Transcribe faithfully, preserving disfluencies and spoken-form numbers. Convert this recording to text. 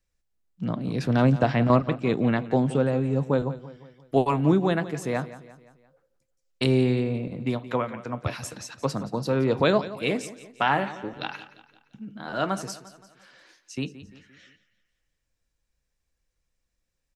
¿no? Y es una ventaja enorme que una consola de videojuegos, por muy buena que sea, eh, digamos que obviamente no puedes hacer esas cosas. Una consola de videojuegos es para jugar, nada más eso, ¿sí?